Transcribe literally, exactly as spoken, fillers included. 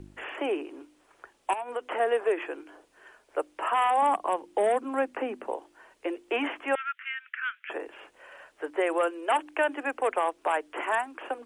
seen on the television the power of ordinary people in East European countries, that they were not going to be put off by tanks and